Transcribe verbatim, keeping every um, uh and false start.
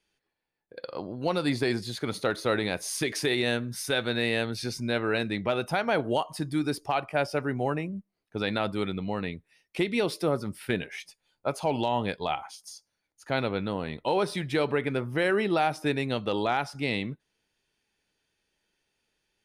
one of these days it's just going to start starting at six a.m., seven a.m. It's just never ending. By the time I want to do this podcast every morning, because I now do it in the morning, K B O still hasn't finished. That's how long it lasts. It's kind of annoying. O S U jailbreak in the very last inning of the last game.